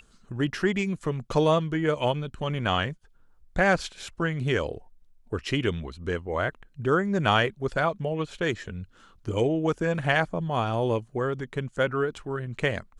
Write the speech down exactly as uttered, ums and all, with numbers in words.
Retreating from Columbia on the twenty-ninth, past Spring Hill, where Cheatham was bivouacked during the night without molestation, though within half a mile of where the Confederates were encamped.